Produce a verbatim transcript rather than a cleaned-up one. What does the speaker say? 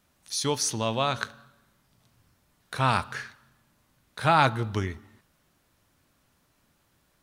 Все в словах «как», «как бы».